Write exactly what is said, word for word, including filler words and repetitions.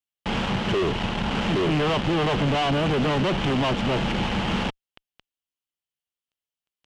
True. You're up, you're up and down there, but no, that's too much, but